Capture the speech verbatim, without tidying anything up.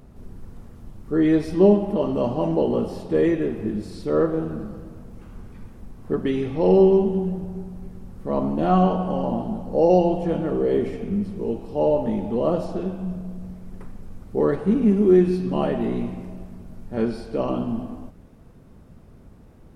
For he has looked on the humble estate of his servant. For behold, from now on all generations will call me blessed, for he who is mighty has done